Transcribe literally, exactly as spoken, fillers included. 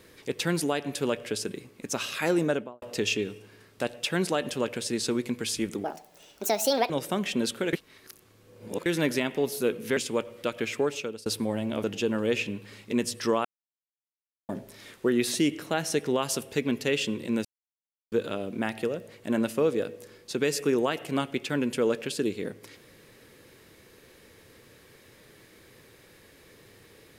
It turns light into electricity. It's a highly metabolic tissue that turns light into electricity so we can perceive the world. And so seeing retinal function is critical. Well, here's an example that varies to what Doctor Schwartz showed us this morning of the degeneration in its dry form, where you see classic loss of pigmentation in the uh, macula and in the fovea. So basically, light cannot be turned into electricity here.